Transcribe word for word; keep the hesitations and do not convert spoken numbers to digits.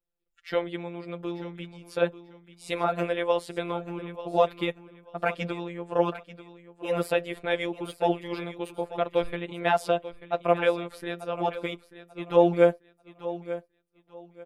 В чем ему нужно было убедиться? Симага наливал себе новую рюмку водки, опрокидывал ее в рот и, насадив на вилку с полдюжины кусков картофеля и мяса, отправлял ее вслед за водкой и долго, и долго, и долго.